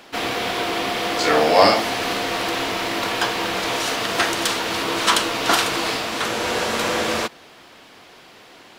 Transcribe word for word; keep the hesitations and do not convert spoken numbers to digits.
zero one.